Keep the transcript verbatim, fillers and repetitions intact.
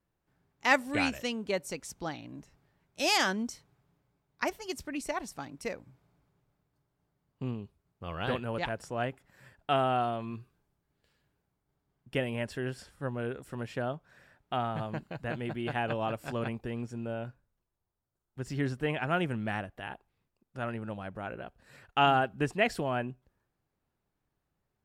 Everything gets explained. And I think it's pretty satisfying, too. Hmm. All right. Don't know what yeah. that's like. Um, getting answers from a from a show um, that maybe had a lot of floating things in the... But see, here's the thing. I'm not even mad at that. I don't even know why I brought it up. Uh, this next one,